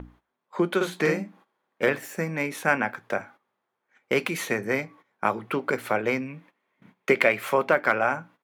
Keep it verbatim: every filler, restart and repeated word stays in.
Jutosde έλθεν εις ανακτά. Έκησε δε αυτού κεφαλήν τε καηφώτα καλά